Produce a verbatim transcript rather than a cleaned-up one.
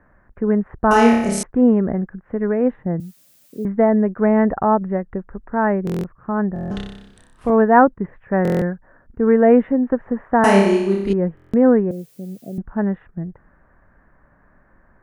to inspire esteem and consideration is then the grand object of propriety of conduct. For without this treasure, the relations of society would be a humiliation and punishment.